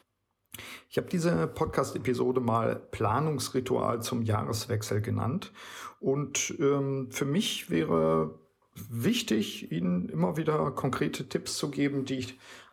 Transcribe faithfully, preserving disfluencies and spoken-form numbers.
Ich habe diese Podcast-Episode mal Planungsritual zum Jahreswechsel genannt. Und ähm, für mich wäre wichtig, Ihnen immer wieder konkrete Tipps zu geben, die ich